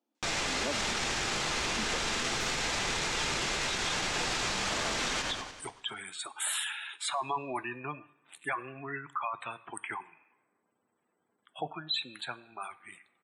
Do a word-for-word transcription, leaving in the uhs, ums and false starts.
육 조에서 사망 원인은 약물 가다 복용 혹은 심장마비